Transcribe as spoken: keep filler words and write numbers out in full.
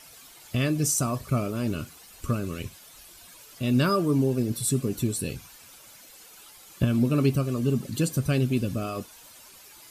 and the South Carolina primary. And now we're moving into Super Tuesday. And we're going to be talking a little bit, just a tiny bit about